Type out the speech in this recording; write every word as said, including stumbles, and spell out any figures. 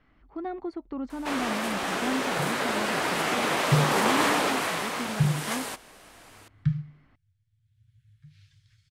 호남고속도로 천안 방면 부산에서